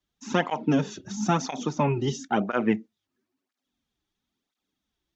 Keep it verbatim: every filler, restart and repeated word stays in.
cinquante-neuf cinq cent soixante-dix à Bavay